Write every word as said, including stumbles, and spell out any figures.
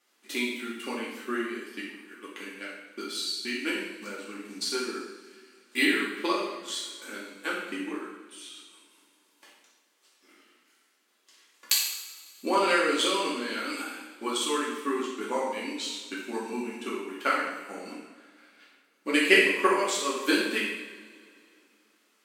eighteen through twenty-three, I think we're looking at this evening as we consider earplugs and empty words. One Arizona man was sorting through his belongings before moving to a retirement home when he came across a vintage